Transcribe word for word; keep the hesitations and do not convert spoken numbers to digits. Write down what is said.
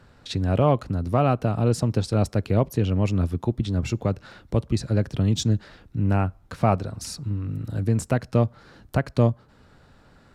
czyli na rok, na dwa lata, ale są też teraz takie opcje, że można wykupić na przykład podpis elektroniczny na kwadrans. Więc tak to, tak to